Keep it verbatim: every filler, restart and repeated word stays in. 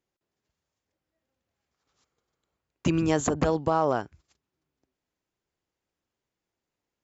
ты меня задолбала